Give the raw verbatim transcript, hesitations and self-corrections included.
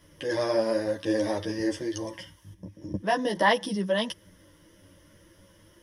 Det har det har D F ikke holdt. Hvad med dig, Gitte? Hvordan